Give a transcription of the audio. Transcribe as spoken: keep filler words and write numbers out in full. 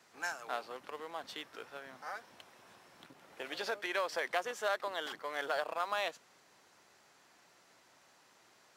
Nada, güey. Ah, soy el propio machito, está bien. ¿Ah? El bicho se tiró, se, casi se da con, el, con el, la rama esa.